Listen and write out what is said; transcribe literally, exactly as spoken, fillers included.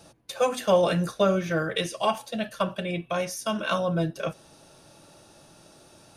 Total enclosure is often accompanied by some element of